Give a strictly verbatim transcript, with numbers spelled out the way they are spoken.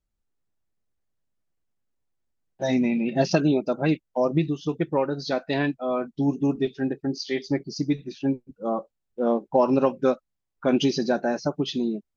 नहीं नहीं नहीं, ऐसा नहीं होता भाई। और भी दूसरों के प्रोडक्ट्स जाते हैं दूर दूर, डिफरेंट डिफरेंट स्टेट्स में, किसी भी different corner of the country से जाता है, ऐसा कुछ नहीं है।